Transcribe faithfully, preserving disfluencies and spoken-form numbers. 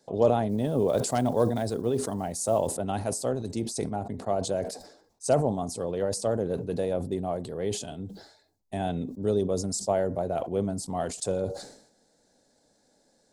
what I knew, uh, trying to organize it really for myself. And I had started the Deep State Mapping Project several months earlier. I started it the day of the inauguration and really was inspired by that Women's March to